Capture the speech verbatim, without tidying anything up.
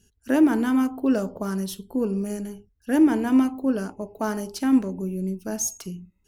Rema Namakula okwano i cukul mene? Rema Namakula okwano i Cambogo University.